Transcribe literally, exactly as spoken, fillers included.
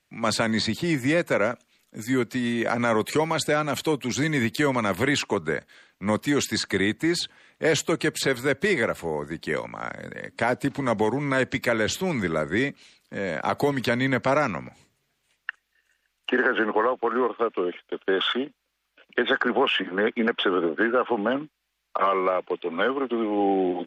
μας ανησυχεί ιδιαίτερα, διότι αναρωτιόμαστε αν αυτό τους δίνει δικαίωμα να βρίσκονται νοτίως της Κρήτης, έστω και ψευδεπίγραφο δικαίωμα, κάτι που να μπορούν να επικαλεστούν δηλαδή, ε, ακόμη κι αν είναι παράνομο. Κύριε Χατζηνικολάου, πολύ ορθά το έχετε θέσει. Έτσι ακριβώς είναι, είναι ψευδεπίγραφο μεν, αλλά από τον Εύρο του